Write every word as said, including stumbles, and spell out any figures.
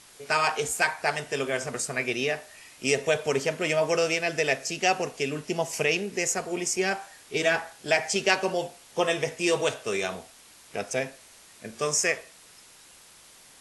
estaba exactamente lo que esa persona quería. Y después, por ejemplo, yo me acuerdo bien el de la chica, porque el último frame de esa publicidad era la chica como con el vestido puesto, digamos. ¿Cachai? Entonces,